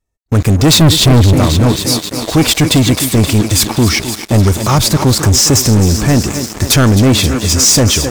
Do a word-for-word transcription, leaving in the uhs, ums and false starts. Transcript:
When conditions change without notice, quick strategic thinking is crucial, and with obstacles consistently impending, determination is essential.